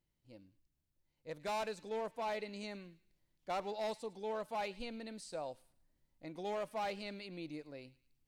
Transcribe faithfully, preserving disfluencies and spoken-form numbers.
him. If God is glorified in him, God will also glorify him in himself, and glorify him immediately.